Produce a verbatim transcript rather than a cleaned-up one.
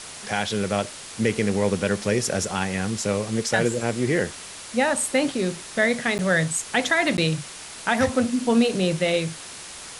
passionate about making the world a better place, as I am. So I'm excited yes. to have you here. Yes, thank you. Very kind words. I try to be. I hope when people meet me, they